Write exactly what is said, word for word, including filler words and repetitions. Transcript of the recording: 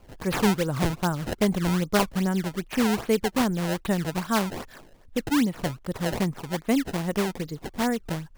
Proceeded the whole house. Gentlemen were broken under the trees. They began their return to the house. Bettina felt that her sense of adventure had altered its character.